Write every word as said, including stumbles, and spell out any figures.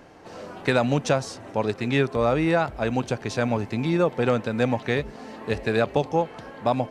Quedan muchas por distinguir todavía, hay muchas que ya hemos distinguido, pero entendemos que este, de a poco vamos